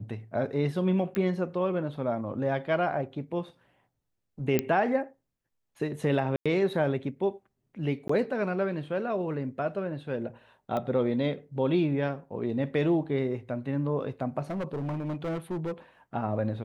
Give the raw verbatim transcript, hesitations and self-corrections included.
A- Eso mismo piensa todo el venezolano. Le da cara a equipos de talla, se, se las ve, o sea, al equipo le cuesta ganar a Venezuela o le empata a Venezuela. Ah, pero viene Bolivia o viene Perú que están teniendo, están pasando por un mal momento en el fútbol. A Venezuela